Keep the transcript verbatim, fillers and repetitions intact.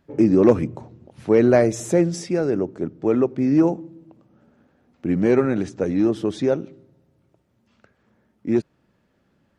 ideológico, fue la esencia de lo que el pueblo pidió, primero en el estallido social,